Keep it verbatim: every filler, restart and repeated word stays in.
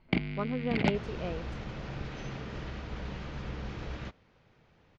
one hundred eighty-eight.